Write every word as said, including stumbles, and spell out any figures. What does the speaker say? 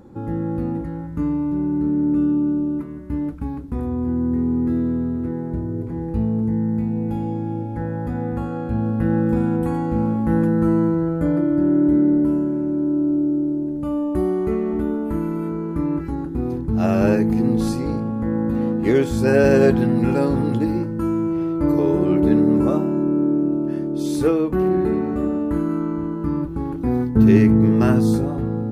I can see you're sad and lonely, cold and warm, so blue. Take my song